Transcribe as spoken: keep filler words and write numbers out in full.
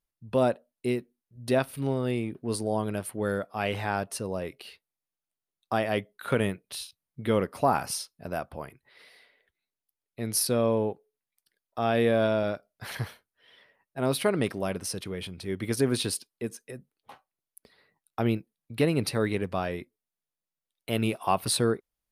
but it definitely was long enough where I had to like I I couldn't go to class at that point. And so I uh and I was trying to make light of the situation too because it was just it's it I mean, getting interrogated by any officer